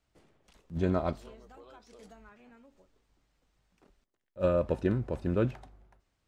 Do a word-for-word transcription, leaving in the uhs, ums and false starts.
Gen a... Uh, poftim, poftim, Doge.